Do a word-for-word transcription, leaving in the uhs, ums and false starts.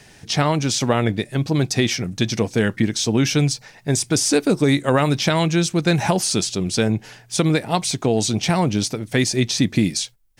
challenges surrounding the implementation of digital therapeutic solutions, and specifically around the challenges within health systems and some of the obstacles and challenges that face H C Ps.